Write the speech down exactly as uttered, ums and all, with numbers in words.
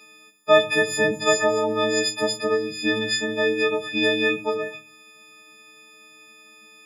Presenta cada una de estas tradiciones en la ideología y el poder.